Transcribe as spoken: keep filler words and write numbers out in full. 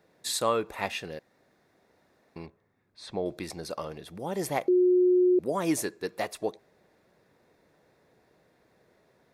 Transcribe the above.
so passionate small business owners? Why does that, why is it that that's what